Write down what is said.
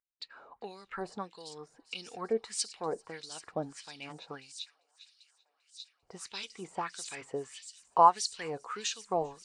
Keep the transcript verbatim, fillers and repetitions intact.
or personal goals in order to support their loved ones financially. Despite these sacrifices, others play a crucial role